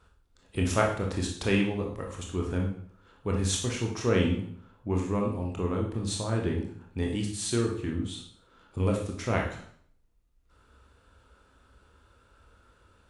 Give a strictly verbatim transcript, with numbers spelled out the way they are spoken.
In fact, at his table at breakfast with him, when his special train was run onto an open siding near East Syracuse and left the track.